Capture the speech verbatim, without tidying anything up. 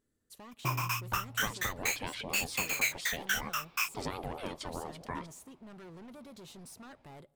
With mattresses designed to enhance your sleep number limited edition smart bed